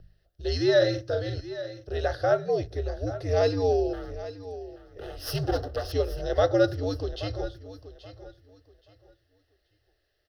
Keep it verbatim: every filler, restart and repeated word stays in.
La idea es también relajarnos y que nos busque algo, algo eh, sin preocupaciones. Además, acordate que voy con chicos.